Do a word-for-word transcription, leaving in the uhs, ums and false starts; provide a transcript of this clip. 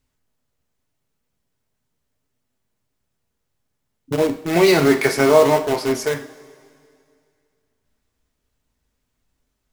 Muy, muy enriquecedor, ¿no? Como se dice.